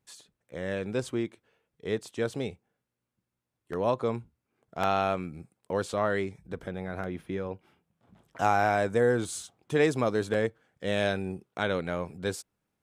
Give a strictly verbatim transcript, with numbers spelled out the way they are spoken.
And this week, it's just me. You're welcome. Um, or sorry, depending on how you feel. Uh, there's today's Mother's Day, and I don't know, this